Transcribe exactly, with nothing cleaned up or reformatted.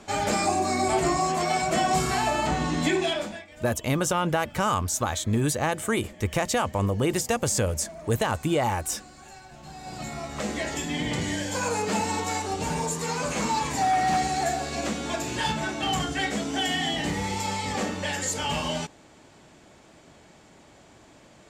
That's amazon.com slash news ad free to catch up on the latest episodes without the ads.